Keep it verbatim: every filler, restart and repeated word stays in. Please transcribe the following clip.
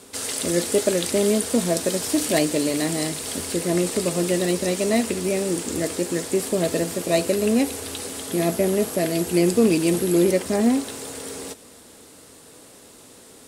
पलटते पलटते हमें इसको हर तरफ से फ्राई कर लेना है अच्छे से। हमें इसको बहुत ज़्यादा नहीं फ्राई करना है, फिर भी हम लटके पलटते इसको हर तरफ से फ्राई कर लेंगे। यहाँ पे हमने फ्लेम को मीडियम टू लो ही रखा है।